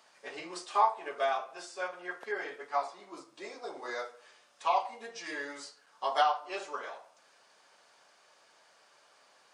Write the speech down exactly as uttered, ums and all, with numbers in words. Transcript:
And he was talking about this seven-year period because he was dealing with talking to Jews about Israel.